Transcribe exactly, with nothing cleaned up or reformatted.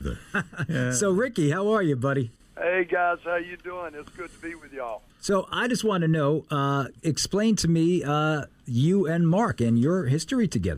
yeah. So, Ricky, how are you, buddy? Hey, guys. How you doing? It's good to be with y'all. So I just want to know, uh, explain to me uh, you and Mark and your history together.